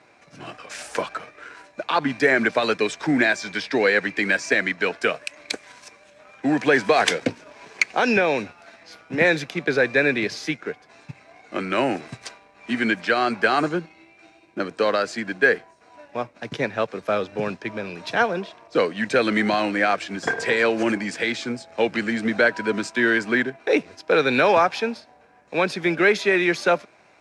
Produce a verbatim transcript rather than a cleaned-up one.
Motherfucker. I'll be damned if I let those coon asses destroy everything that Sammy built up. Who replaced Baca? Unknown. Managed to keep his identity a secret. Unknown? Even to John Donovan? Never thought I'd see the day. Well, I can't help it if I was born pigmentally challenged. So, you telling me my only option is to tail one of these Haitians? Hope he leads me back to the mysterious leader? Hey, it's better than no options. And once you've ingratiated yourself